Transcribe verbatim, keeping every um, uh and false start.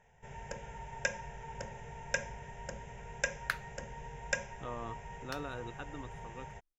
اه لا لا لحد ما اتخرجت